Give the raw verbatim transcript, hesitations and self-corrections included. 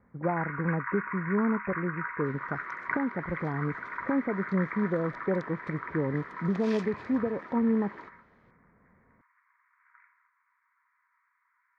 Guardo una decisione per l'esistenza, senza proclami, senza definitive e austere costrizioni. Bisogna decidere ogni mattina.